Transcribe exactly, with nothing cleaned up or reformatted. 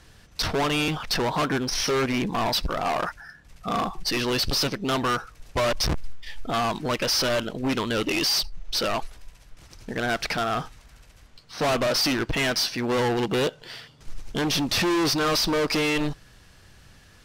twenty to one hundred thirty miles per hour. Uh, it's usually a specific number, but um, like I said, we don't know these, so you're gonna have to kind of fly by the seat of your pants, if you will, a little bit. Engine two is now smoking.